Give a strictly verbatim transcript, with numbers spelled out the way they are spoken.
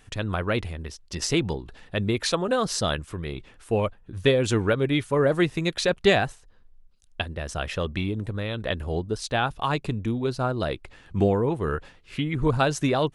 Pretend my right hand is disabled and make someone else sign for me, for there's a remedy for everything except death. And as I shall be in command and hold the staff, I can do as I like. Moreover, he who has the